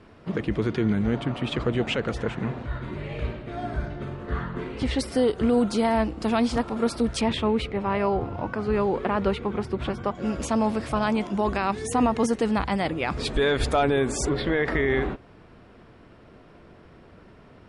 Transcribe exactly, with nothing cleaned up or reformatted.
Taki pozytywny. No i oczywiście chodzi o przekaz też, no. Ci wszyscy ludzie, to, że oni się tak po prostu cieszą, śpiewają, okazują radość po prostu przez to samo wychwalanie Boga, sama pozytywna energia. Śpiew, taniec, uśmiechy.